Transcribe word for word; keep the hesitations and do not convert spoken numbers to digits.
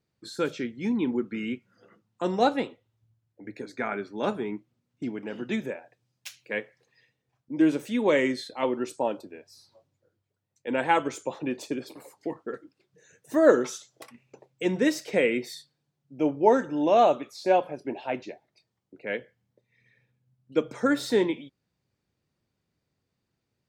such a union would be unloving. And because God is loving, he would never do that. Okay? There's a few ways I would respond to this. And I have responded to this before. First, in this case, the word love itself has been hijacked. Okay? The person